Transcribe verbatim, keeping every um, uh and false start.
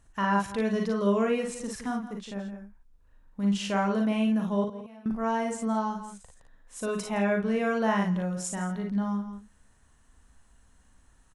After the dolorous discomfiture, when Charlemagne the holy emprise lost, so terribly Orlando sounded not.